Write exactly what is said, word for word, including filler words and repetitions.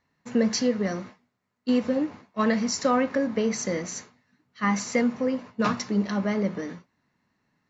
Material, even on a historical basis, has simply not been available.